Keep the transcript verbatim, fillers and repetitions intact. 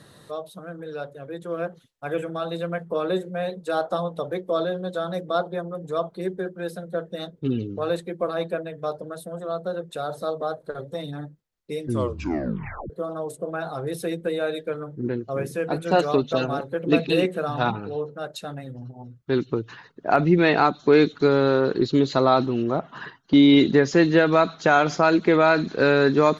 तो आप समय मिल जाते हैं। अभी जो है अगर जो मान लीजिए मैं कॉलेज में जाता हूँ, तब भी कॉलेज में जाने के बाद भी हम लोग जॉब की ही प्रिपरेशन करते हैं। हम्म। कॉलेज की पढ़ाई करने के बाद तो मैं सोच रहा था जब चार साल बाद करते हैं तीन साल, हम्म। क्यों ना उसको मैं अभी से ही तैयारी कर लूँ। अब बिल्कुल ऐसे भी जो अच्छा जॉब सोचा का है। मार्केट में लेकिन देख रहा हूँ हाँ, वो उतना अच्छा नहीं है। बिल्कुल। अभी मैं आपको एक अ, इसमें सलाह दूंगा कि जैसे जब आप चार साल के बाद जॉब